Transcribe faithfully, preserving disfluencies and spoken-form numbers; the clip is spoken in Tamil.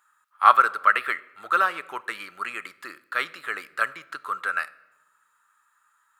அவரது படைகள் முகலாய கோட்டையை முறியடித்து கைதிகளை தண்டித்து கொன்றன.